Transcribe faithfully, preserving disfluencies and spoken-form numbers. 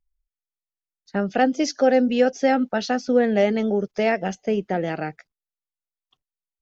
San Frantziskoren bihotzean pasa zuen lehenengo urtea gazte italiarrak.